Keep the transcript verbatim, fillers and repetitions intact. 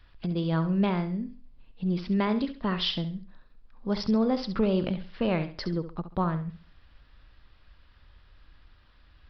And the young man, in his manly fashion, was no less brave and fair to look upon.